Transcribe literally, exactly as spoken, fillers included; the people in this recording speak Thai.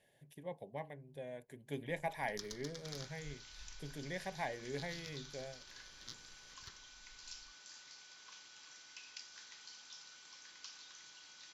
คิดว่าผมว่ามันจะกึ่งกึ่งเรียกค่าไถ่หรือเออให้กึ่งกึ่งเรียกค่าไถ่หรือให้จะ